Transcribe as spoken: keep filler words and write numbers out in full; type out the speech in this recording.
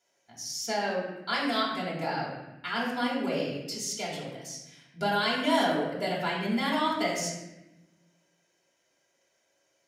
So I'm not going to go out of my way to schedule this. But I know that if I'm in that office,